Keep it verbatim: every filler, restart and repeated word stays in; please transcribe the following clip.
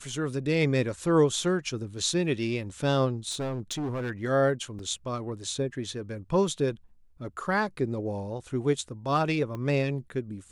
Officer of the day made a thorough search of the vicinity and found some two hundred yards from the spot where the sentries had been posted a crack in the wall through which the body of a man could be